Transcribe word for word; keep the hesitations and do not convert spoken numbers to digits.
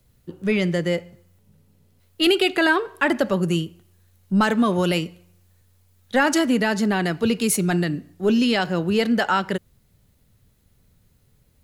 விழுந்தது. இனி கேட்கலாம் அடுத்த பகுதி, மர்ம ஓலை. ராஜாதிராஜனான புலிகேசி மன்னன் ஒல்லியாக உயர்ந்த ஆக்கிர